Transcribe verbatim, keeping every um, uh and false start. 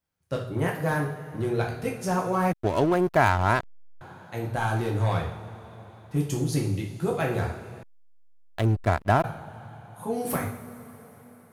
Tật nhát gan nhưng lại thích ra oai của ông anh cả. Anh ta liền hỏi: thế chú Dình định cướp anh à? Anh cả đáp: không phải,